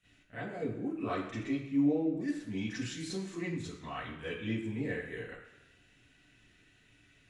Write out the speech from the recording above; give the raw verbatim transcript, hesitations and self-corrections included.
And I would like to take you all with me to see some friends of mine that live near here.